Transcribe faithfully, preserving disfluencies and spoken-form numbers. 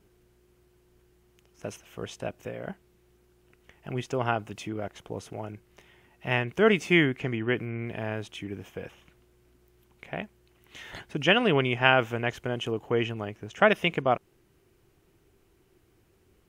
So that's the first step there. And we still have the two x plus one. And thirty-two can be written as two to the fifth. Okay? So generally when you have an exponential equation like this, try to think about